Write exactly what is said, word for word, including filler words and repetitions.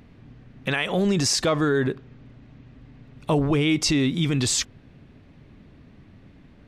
And I only discovered a way to even describe